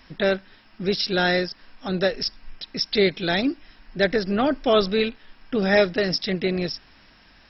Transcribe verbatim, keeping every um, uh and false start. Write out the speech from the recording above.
which lies on the st straight line, that is not possible to have the instantaneous